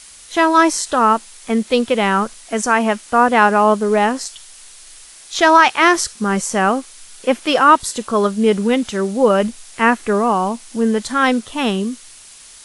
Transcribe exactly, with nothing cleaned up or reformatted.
Shall I stop and think it out as I have thought out all the rest? Shall I ask myself if the obstacle of midwinter would, after all, when the time came,